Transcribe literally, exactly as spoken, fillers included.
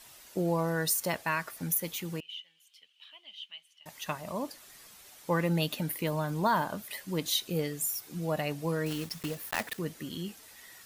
or step back from situations to punish my stepchild or to make him feel unloved, which is what I worried the effect would be,